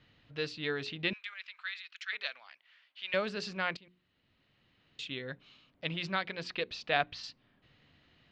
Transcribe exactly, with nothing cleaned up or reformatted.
this year is he didn't do anything crazy at the trade deadline. He knows this is nineteen this year, and he's not going to skip steps